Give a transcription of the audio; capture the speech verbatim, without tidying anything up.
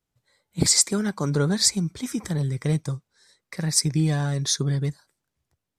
Existía una controversia implícita en el decreto, que residía en su brevedad.